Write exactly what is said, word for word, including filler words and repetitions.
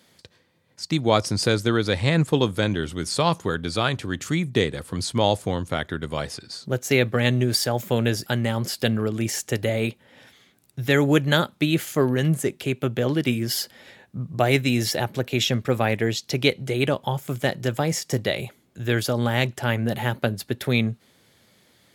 Steve Watson says there is a handful of vendors with software designed to retrieve data from small form factor devices. Let's say a brand new cell phone is announced and released today. There would not be forensic capabilities by these application providers to get data off of that device today. There's a lag time that happens between